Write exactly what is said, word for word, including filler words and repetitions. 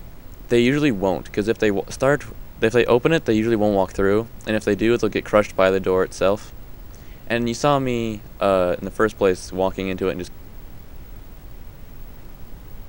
they usually won't, because if they start, if they open it, they usually won't walk through, and if they do, they'll get crushed by the door itself. And you saw me uh, in the first place walking into it and just